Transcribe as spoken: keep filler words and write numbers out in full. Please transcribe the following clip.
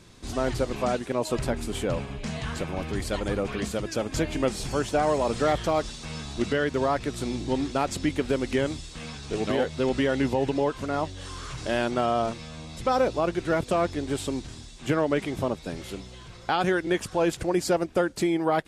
nine seven five. You can also text the show. seven one three, seven eight zero, three seven seven six. You missed the first hour, a lot of draft talk. We buried the Rockets and will not speak of them again. They will, nope. be, our, they will be our new Voldemort for now. And uh, that's about it. A lot of good draft talk and just some general making fun of things. And out here at Nick's Place, twenty-seven thirteen Rock.